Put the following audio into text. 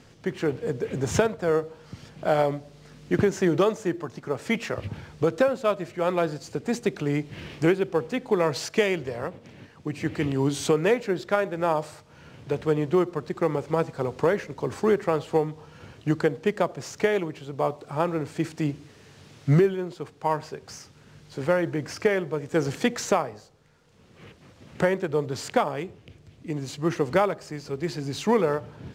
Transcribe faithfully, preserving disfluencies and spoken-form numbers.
pictured at the, at the center, um, you can see you don't see a particular feature. But it turns out if you analyze it statistically, there is a particular scale there which you can use. So nature is kind enough that when you do a particular mathematical operation called Fourier transform, you can pick up a scale which is about one hundred fifty millions of parsecs. It's a very big scale, but it has a fixed size painted on the sky in the distribution of galaxies. So this is this ruler.